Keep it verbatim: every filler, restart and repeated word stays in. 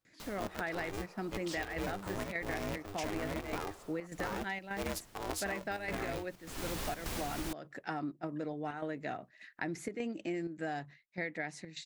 natural highlights are something that I love. This hairdresser called the other day wisdom highlights, but I thought I'd go with this little butter blonde look um, a little while ago. I'm sitting in the hairdresser's